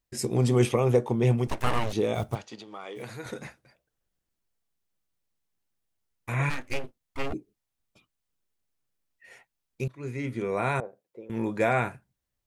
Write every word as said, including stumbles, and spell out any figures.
Um dos meus planos é comer muito acarajé a partir de maio. Ah, tem, tem- inclusive lá tem um lugar.